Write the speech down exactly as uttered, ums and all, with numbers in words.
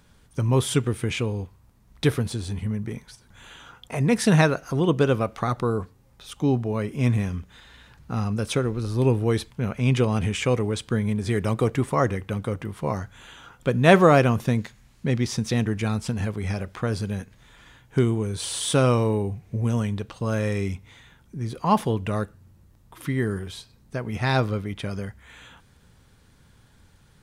the most superficial differences in human beings. And Nixon had a little bit of a proper schoolboy in him um, that sort of was his little voice, you know, angel on his shoulder whispering in his ear, don't go too far, Dick, don't go too far. But never, I don't think, maybe since Andrew Johnson, have we had a president who was so willing to play these awful dark fears that we have of each other